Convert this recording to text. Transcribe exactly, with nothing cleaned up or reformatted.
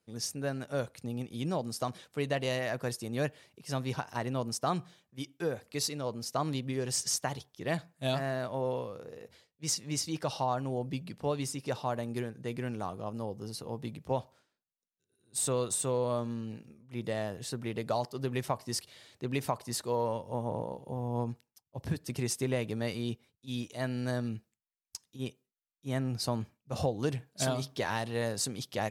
den økningen i nådens stand, fordi det er det eukaristien gjør, ikke sant? Vi er i nådens stand, vi økes i nådens stand, vi blir gjøres sterkere, ja. eh, og hvis, hvis vi ikke har noe å bygge på, hvis vi ikke har den grunn, det grunnlaget av nåde å bygge på, så, så, um, blir det, så blir det galt, og det blir faktisk, det blir faktisk å, å, å, å putte Kristi legeme i, i en um, i i en sånn beholder som, ja. ikke er, som ikke er